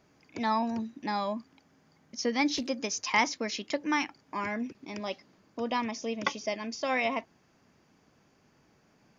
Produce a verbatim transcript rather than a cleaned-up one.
No, no. So then she did this test where she took my arm and like pulled down my sleeve and she said, I'm sorry, I have